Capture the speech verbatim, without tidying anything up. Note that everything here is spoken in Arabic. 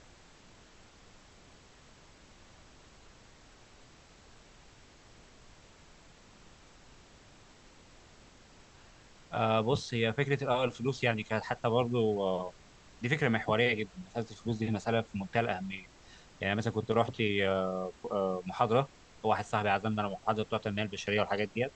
آه بص، هي فكره الاول الفلوس يعني كانت حتى برضو آه دي فكره محوريه جدا. مساله الفلوس دي مساله في منتهى الاهميه. يعني مثلا كنت رحت آه آه محاضره، واحد صاحبي عزمنا على محاضره بتوع التنميه البشريه والحاجات دي.